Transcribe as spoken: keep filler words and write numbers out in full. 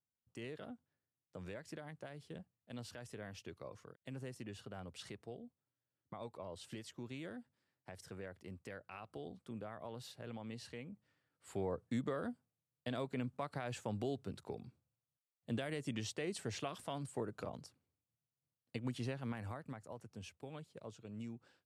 Dan werkt hij daar een tijdje en dan schrijft hij daar een stuk over. En dat heeft hij dus gedaan op Schiphol, maar ook als flitskoerier. Hij heeft gewerkt in Ter Apel, toen daar alles helemaal misging. Voor Uber en ook in een pakhuis van bol punt com. En daar deed hij dus steeds verslag van voor de krant. Ik moet je zeggen, mijn hart maakt altijd een sprongetje als er een nieuw